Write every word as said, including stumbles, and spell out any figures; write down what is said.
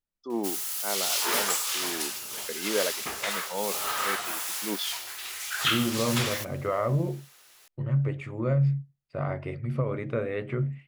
tu, a la, digamos, tu preferida, la que te queda mejor, no sé, tu, tu plus? Sí, bro, mira, o sea, yo hago unas pechugas, o sea, que es mi favorita de hecho,